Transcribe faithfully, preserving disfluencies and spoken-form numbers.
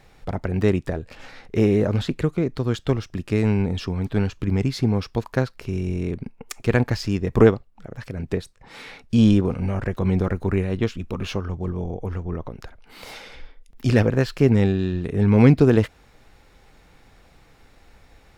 para aprender y tal. Eh, aún así, creo que todo esto lo expliqué en, en su momento en los primerísimos podcasts que, que eran casi de prueba, la verdad es que eran test. Y bueno, no os recomiendo recurrir a ellos y por eso os lo vuelvo, os lo vuelvo a contar. Y la verdad es que en el, en el momento del